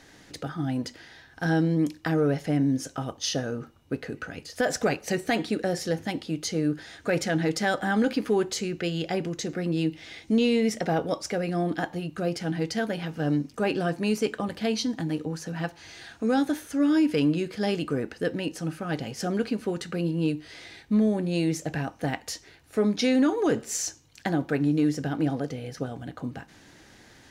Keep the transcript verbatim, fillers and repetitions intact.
behind um, Arrow F M's art show Recuperate. So that's great. So thank you, Ursula. Thank you to Greytown Hotel. I'm looking forward to be able to bring you news about what's going on at the Greytown Hotel. They have um, great live music on occasion, and they also have a rather thriving ukulele group that meets on a Friday. So I'm looking forward to bringing you more news about that from June onwards. And I'll bring you news about my holiday as well when I come back.